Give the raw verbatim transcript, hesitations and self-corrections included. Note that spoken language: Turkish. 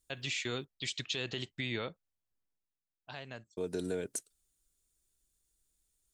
düşüyor. Düştükçe delik büyüyor. Aynen. Model evet.